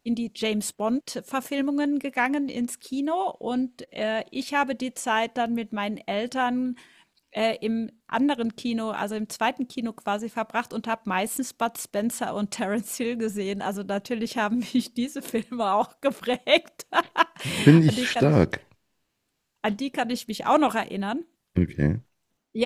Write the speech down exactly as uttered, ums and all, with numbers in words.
in die James-Bond-Verfilmungen gegangen ins Kino und äh, ich habe die Zeit dann mit meinen Eltern äh, im anderen Kino, also im zweiten Kino quasi verbracht und habe meistens Bud Spencer und Terence Hill gesehen. Also natürlich haben mich diese Filme auch geprägt. Finde ich stark. An die kann ich mich auch noch erinnern. Okay. Ja,